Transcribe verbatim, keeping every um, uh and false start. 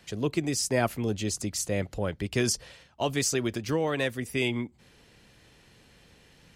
Look in this now from a logistics standpoint, because obviously with the draw and everything,